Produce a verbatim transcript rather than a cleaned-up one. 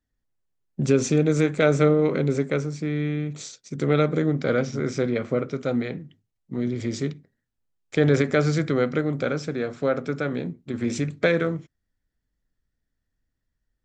Yo sí, en ese caso, en ese caso sí, si tú me la preguntaras, eh, sería fuerte también, muy difícil. Que en ese caso, si tú me preguntaras, sería fuerte también, difícil, pero